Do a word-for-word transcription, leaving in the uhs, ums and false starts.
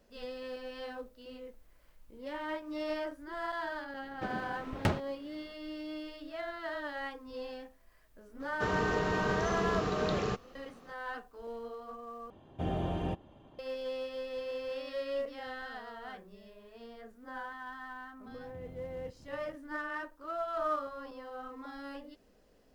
девки, я не знамые, я не знаю на ком. Я не знамые, что знакомые.